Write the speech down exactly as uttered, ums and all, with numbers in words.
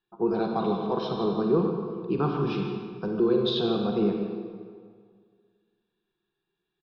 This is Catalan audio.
Apoderat per la força del velló, i va fugir, enduent-se a Medea.